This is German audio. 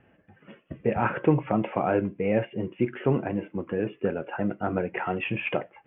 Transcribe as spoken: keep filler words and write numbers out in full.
Beachtung fand vor allem Bayers Entwicklung eines Modells der lateinamerikanischen Stadt.